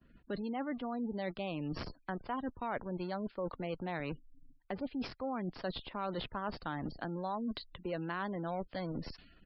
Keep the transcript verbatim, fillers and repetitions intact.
but he never joined in their games, and sat apart when the young folk made merry, as if he scorned such childish pastimes, and longed to be a man in all things.